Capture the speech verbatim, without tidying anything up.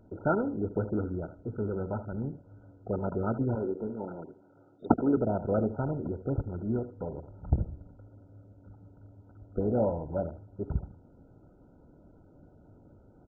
examen y después te lo olvidas. Eso es lo que me pasa a mí con matemáticas de que tengo memoria. Estudio para aprobar el examen y después me olvido todo. Pero bueno, eso.